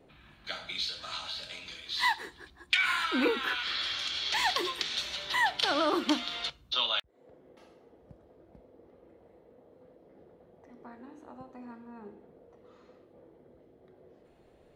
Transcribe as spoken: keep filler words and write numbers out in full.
Gak bisa bahasa Inggris. Tolong. Teh panas atau teh hangat?